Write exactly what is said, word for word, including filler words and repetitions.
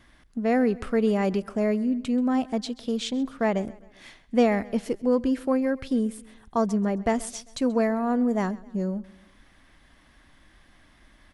Very pretty, I declare. You do my education credit. There, if it will be for your peace, I'll do my best to wear on without you.